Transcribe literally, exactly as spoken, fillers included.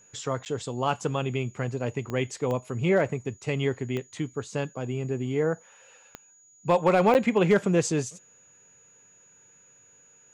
structure. So lots of money being printed. I think rates go up from here. I think the ten year could be at two percent by the end of the year. But what I wanted people to hear from this is